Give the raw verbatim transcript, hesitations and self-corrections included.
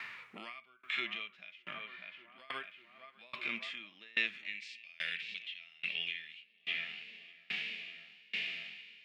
Robert Kujotesh. Robert, welcome to Live Inspired with John O'Leary.